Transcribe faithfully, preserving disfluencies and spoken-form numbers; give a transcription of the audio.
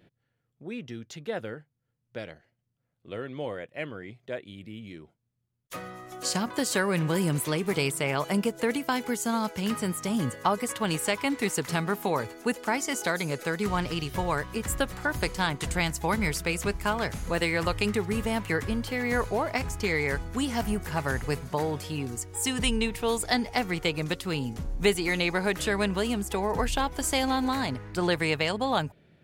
We do together better. Learn more at emory dot e d u. Shop the Sherwin-Williams Labor Day sale and get thirty-five percent off paints and stains August twenty-second through September fourth. With prices starting at thirty-one eighty-four, it's the perfect time to transform your space with color. Whether you're looking to revamp your interior or exterior, we have you covered with bold hues, soothing neutrals, and everything in between. Visit your neighborhood Sherwin-Williams store or shop the sale online. Delivery available on